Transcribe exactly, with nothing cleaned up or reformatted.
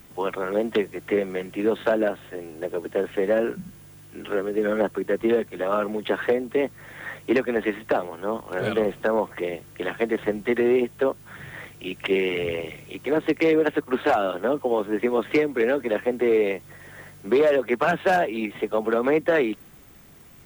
porque realmente que esté en veintidós salas en la capital federal, realmente no es una expectativa de que la va a ver mucha gente, y es lo que necesitamos, ¿no? Realmente claro. necesitamos que, que la gente se entere de esto, y que y que no se quede de brazos cruzados, ¿no? Como decimos siempre, ¿no? Que la gente vea lo que pasa y se comprometa y